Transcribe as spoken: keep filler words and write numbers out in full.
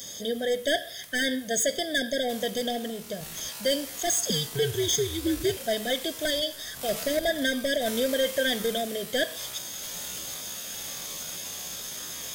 numerator and the second number on the denominator. Then first equal ratio you will get by multiplying a common number on numerator and denominator.